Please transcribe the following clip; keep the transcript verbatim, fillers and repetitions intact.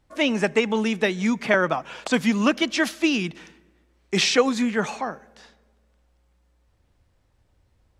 things that they believe that you care about. So if you look at your feed, it shows you your heart.